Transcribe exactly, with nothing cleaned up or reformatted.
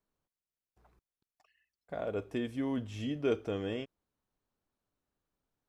Cara, teve o Dida também.